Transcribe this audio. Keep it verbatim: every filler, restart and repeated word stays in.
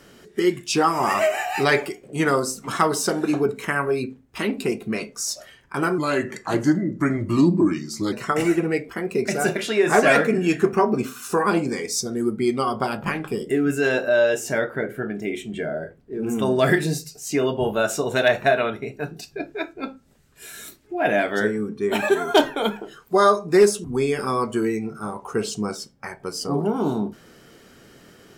big jar, like, you know, how somebody would carry pancake mix. And I'm like, I didn't bring blueberries. Like, how are we going to make pancakes? It's I, actually a I sour... reckon you could probably fry this and it would be not a bad pancake. It was a, a sauerkraut fermentation jar. It was mm. the largest sealable vessel that I had on hand. Whatever. Do, do, do. Well, this, we are doing our Christmas episode. Mm-hmm.